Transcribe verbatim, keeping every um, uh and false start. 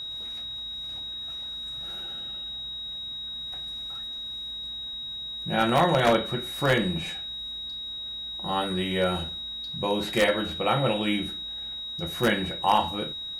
Now normally I would put fringe on the uh, bow scabbards, but I'm going to leave the fringe off of it